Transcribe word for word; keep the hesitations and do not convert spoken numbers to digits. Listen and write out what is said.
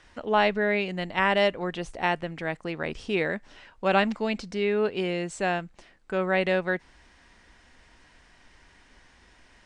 library and then add it, or just add them directly right here. What I'm going to do is um, go right over